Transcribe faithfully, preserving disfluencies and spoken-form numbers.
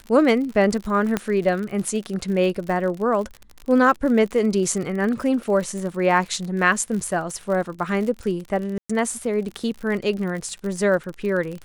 Woman, bent upon her freedom and seeking to make a better world, will not permit the indecent and unclean forces of reaction to mask themselves forever behind the plea that it is necessary to keep her in ignorance to preserve her purity.